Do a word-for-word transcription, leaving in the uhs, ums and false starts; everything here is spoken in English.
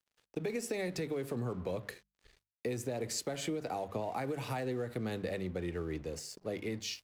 the biggest thing I take away from her book is that, especially with alcohol, I would highly recommend anybody to read this. Like, it's